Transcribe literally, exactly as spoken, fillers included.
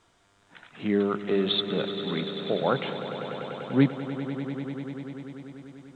Here is the report. Re